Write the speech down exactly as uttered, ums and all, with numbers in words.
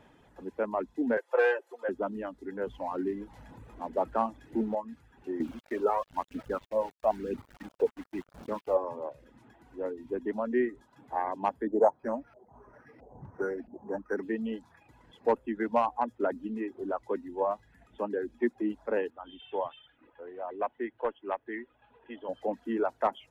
Ça me fait mal. Tous mes frères, tous mes amis entraîneurs sont allés en vacances, tout le monde. Et jusque là, ma situation semble être plus compliquée. Donc, euh, j'ai demandé à ma fédération de, d'intervenir sportivement entre la Guinée et la Côte d'Ivoire. Ce sont les deux pays frères dans l'histoire. Il y a l'A P, coach l'A P, qui ont confié la tâche